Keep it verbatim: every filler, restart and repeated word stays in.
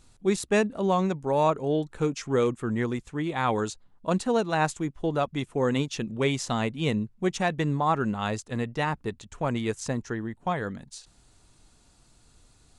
We sped along the broad old coach road for nearly three hours, until at last we pulled up before an ancient wayside inn which had been modernized and adapted to twentieth century requirements.